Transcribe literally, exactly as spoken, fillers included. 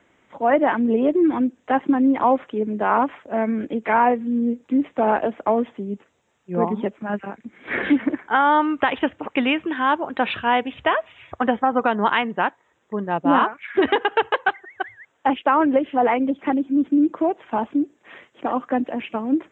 Freude am Leben und dass man nie aufgeben darf, ähm, egal wie düster es aussieht, ja. würde ich jetzt mal sagen. Ähm, da ich das Buch gelesen habe, unterschreibe ich das. Und das war sogar nur ein Satz. Wunderbar. Ja. Erstaunlich, weil eigentlich kann ich mich nie kurz fassen. Ich war auch ganz erstaunt.